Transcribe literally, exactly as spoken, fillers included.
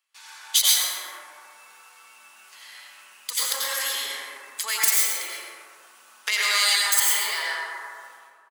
Tu fotografía fue excelente, pero en la pasarela